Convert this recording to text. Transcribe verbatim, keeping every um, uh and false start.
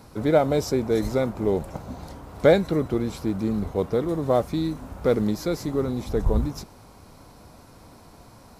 Servirea mesei, de exemplu, pentru turiștii din hoteluri va fi permisă, sigur, în niște condiții